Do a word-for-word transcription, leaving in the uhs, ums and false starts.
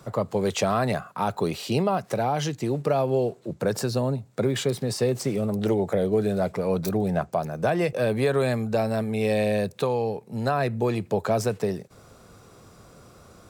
takva povećanja, ako ih ima, tražiti upravo u predsezoni, prvih šest mjeseci i onom drugog kraju godine, dakle od rujna pa nadalje. E, vjerujem da nam je to najbolji pokazatelj